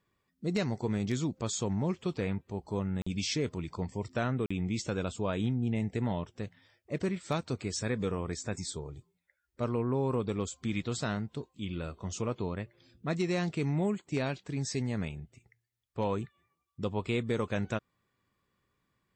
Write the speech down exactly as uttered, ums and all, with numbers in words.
Vediamo come Gesù passò molto tempo con i discepoli, confortandoli in vista della sua imminente morte e per il fatto che sarebbero restati soli. Parlò loro dello Spirito Santo, il Consolatore, ma diede anche molti altri insegnamenti. Poi, dopo che ebbero cantato